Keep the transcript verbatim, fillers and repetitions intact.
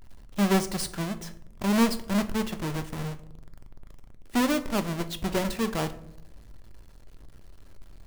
He was discreet, almost unapproachable with them. Fyodor Pavlovitch began to regard